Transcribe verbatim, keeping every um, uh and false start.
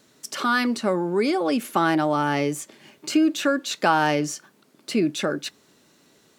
It's time to really finalize two church guys, two church